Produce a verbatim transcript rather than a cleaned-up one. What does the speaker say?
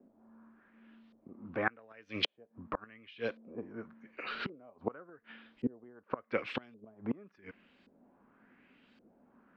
vandalizing shit, burning shit, who knows, whatever your weird fucked up friends might be into.